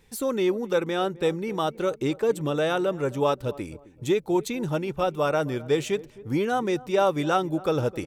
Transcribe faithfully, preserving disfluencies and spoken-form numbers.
ઓગણીસસો નેવું દરમિયાન તેમની માત્ર એક જ મલયાલમ રજૂઆત હતી, જે કોચીન હનીફા દ્વારા નિર્દેશિત વીણા મેત્તિયા વિલાંગુકલ હતી.